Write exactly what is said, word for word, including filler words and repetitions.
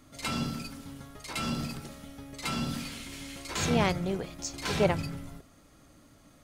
See, I knew it. Get him.